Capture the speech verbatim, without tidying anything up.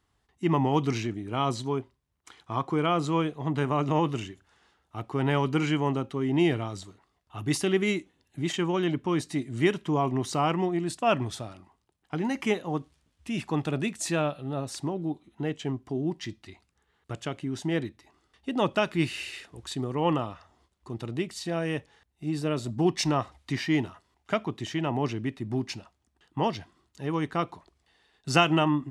Imamo održivi razvoj, a ako je razvoj, onda je valjda održiv. Ako je neodrživ, onda to i nije razvoj. A biste li vi više voljeli pojesti virtualnu sarmu ili stvarnu sarmu? Ali neke od tih kontradikcija nas mogu nečem poučiti, pa čak i usmjeriti. Jedna od takvih oksimorona kontradikcija je izraz bučna tišina. Kako tišina može biti bučna? Može. Evo i kako. Zar nam